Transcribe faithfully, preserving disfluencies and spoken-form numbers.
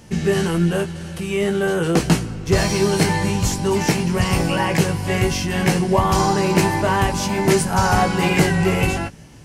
Been unlucky in love. Jackie was a beast, though she drank like a fish, and at one eighty-five she was hardly a dish.